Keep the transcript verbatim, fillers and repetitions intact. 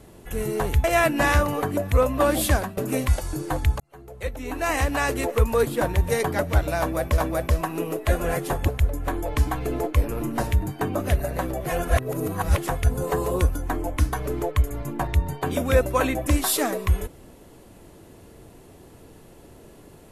I now the promotion. It is I give promotion. Okay, Kapala, what I want to you were a politician.